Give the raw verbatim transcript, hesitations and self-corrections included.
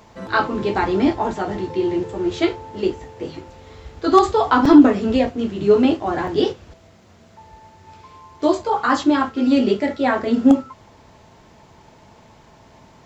आप उनके बारे में और ज्यादा डिटेल इंफॉर्मेशन ले सकते हैं। तो दोस्तों अब हम बढ़ेंगे अपनी वीडियो में और आगे। दोस्तों आज मैं आपके लिए लेकर के आ गई हूँ